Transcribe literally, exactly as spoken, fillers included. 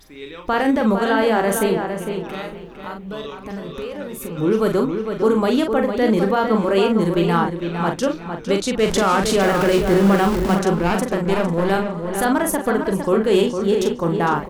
பரந்த முகலாய அரசை அக்பர் தனது பேரரசு முழுவதும் ஒரு மையப்படுத்த நிர்வாக முறையை நிறுவினார் மற்றும் வெற்றி பெற்ற ஆட்சியாளர்களை திருமணம் மற்றும் ராஜதந்திரம் மூலம் சமரசப்படுத்தும் கொள்கையை ஏற்றுக்கொண்டார்.